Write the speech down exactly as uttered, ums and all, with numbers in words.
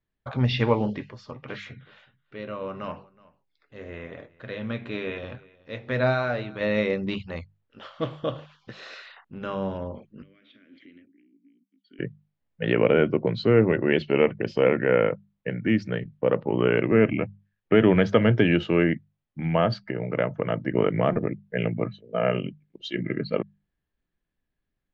que me llevo algún tipo de sorpresa. Pero no, eh, créeme que espera y ve en Disney. No, Sí, me llevaré de tu consejo y voy a esperar que salga en Disney para poder verla. Pero honestamente yo soy más que un gran fanático de Marvel. En lo personal, siempre que salga